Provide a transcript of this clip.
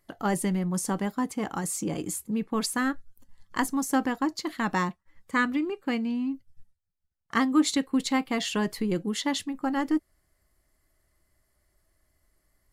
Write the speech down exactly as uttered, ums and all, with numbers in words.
عازم مسابقات آسیایی است. میپرسم از مسابقات چه خبر؟ تمرین میکنین؟ انگشت کوچکش را توی گوشش میکند و